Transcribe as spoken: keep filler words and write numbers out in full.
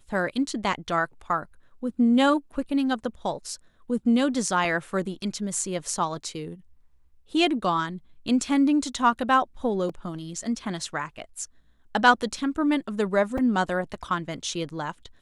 her into that dark park with no quickening of the pulse, with no desire for the intimacy of solitude. He had gone, intending to talk about polo ponies and tennis rackets, about the temperament of the Reverend Mother at the convent she had left,